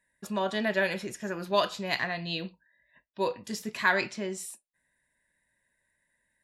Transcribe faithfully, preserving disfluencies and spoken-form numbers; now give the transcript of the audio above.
It was modern. I don't know if it's because I was watching it and I knew, but just the characters